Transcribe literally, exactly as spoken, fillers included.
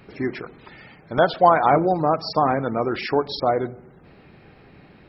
the future. And that's why I will not sign another short-sighted